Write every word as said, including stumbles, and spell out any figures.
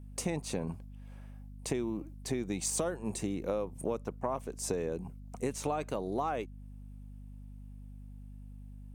tension to to the certainty of what the prophet said. It's like a light